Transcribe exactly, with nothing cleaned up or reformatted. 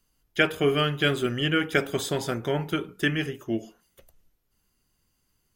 quatre-vingt-quinze mille quatre cent cinquante Théméricourt